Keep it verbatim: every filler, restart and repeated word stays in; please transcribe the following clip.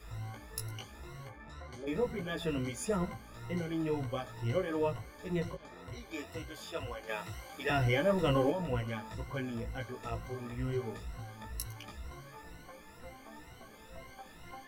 Nairobi National Museum eno ni nyumba irorerwa enyeko igete indo cia mwanya iraheana rugano rwa mwanya rukonie andu a bũrũri ũyũ.